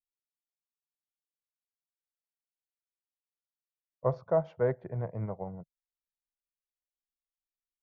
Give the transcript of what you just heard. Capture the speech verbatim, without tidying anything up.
Oskar schwelgte in Erinnerungen.